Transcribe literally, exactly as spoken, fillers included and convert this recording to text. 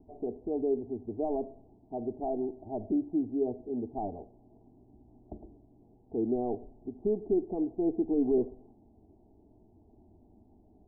that Phil Davis has developed have the title, have B T G S in the title. Okay, now the tube kit comes basically with